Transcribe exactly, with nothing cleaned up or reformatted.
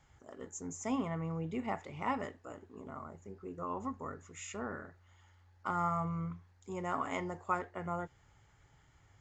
that it's insane. I mean, we do have to have it, but, you know, I think we go overboard for sure. Um, you know, and the another